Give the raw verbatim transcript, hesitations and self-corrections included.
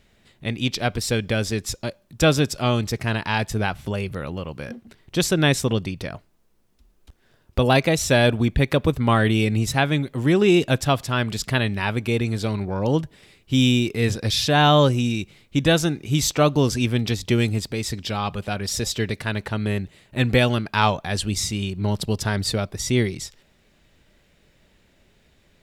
and each episode does its uh, does its own to kind of add to that flavor a little bit. Just a nice little detail. But like I said, we pick up with Marty, and he's having really a tough time just kind of navigating his own world. He is a shell. He he doesn't he struggles even just doing his basic job without his sister to kind of come in and bail him out, as we see multiple times throughout the series.